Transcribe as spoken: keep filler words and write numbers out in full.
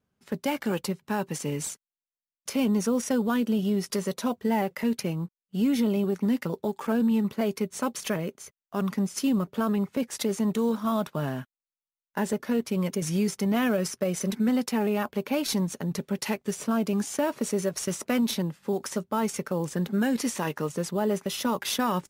For decorative purposes. Tin is also widely used as a top-layer coating, usually with nickel or chromium-plated substrates, on consumer plumbing fixtures and door hardware. As a coating it is used in aerospace and military applications and to protect the sliding surfaces of suspension forks of bicycles and motorcycles as well as the shock shafts